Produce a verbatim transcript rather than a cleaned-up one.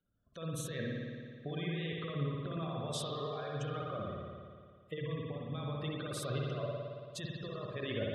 ତନସେନ ପୁରୀରେ ଏକ ନୂତନ ଅବସରର ଆୟୋଜନ କଲେ ଏବଂ ପଦ୍ମାବତୀଙ୍କ ସହିତ ଚିତ୍ତୋର ଫେରିଗଲେ।